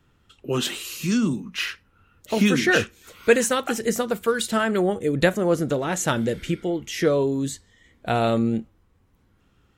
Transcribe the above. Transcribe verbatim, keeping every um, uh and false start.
was huge. Oh, huge. For sure. But it's not the, it's not the first time. It, won't, it definitely wasn't the last time that people chose um,